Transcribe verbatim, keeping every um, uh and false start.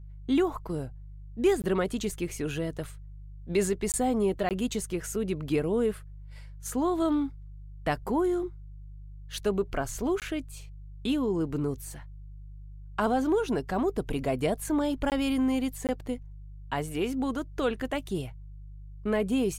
Легкую, без драматических сюжетов, без описания трагических судеб героев. Словом, такую, чтобы прослушать и улыбнуться. А возможно, кому-то пригодятся мои проверенные рецепты, а здесь будут только такие. Надеюсь,